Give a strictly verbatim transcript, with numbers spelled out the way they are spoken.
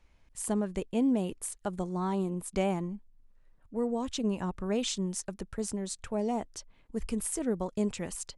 Some of the inmates of the lion's den were watching the operations of the prisoner's toilette with considerable interest.